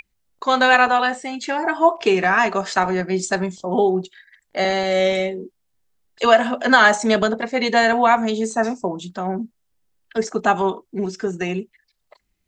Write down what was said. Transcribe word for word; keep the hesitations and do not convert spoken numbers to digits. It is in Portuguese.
Quando eu era adolescente, eu era roqueira. Ai, gostava de Avenged Sevenfold. É, Eu era. Não, assim, minha banda preferida era o Avenged Sevenfold. Então, eu escutava músicas dele.